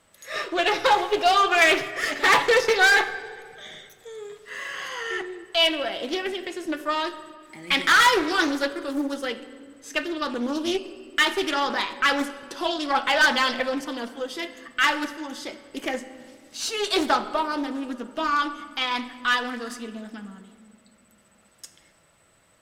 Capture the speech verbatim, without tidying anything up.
Where the hell is Goldberg? How does she go? Anyway, if you ever seen Princess and the Frog, and, and I, one, was like people who was like skeptical about the movie, I take it all back. I was totally wrong. I bowed down. Everyone told me I was full of shit. I was full of shit because she is the bomb. That movie was the bomb, and I want to go see it again with my mommy.